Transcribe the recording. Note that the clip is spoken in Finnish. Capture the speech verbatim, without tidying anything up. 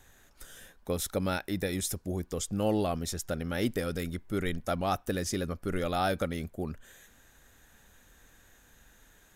Koska mä itse just puhuin tuosta nollaamisesta, niin mä itse jotenkin pyrin, tai mä ajattelen sille, että mä pyrin olemaan aika niin kuin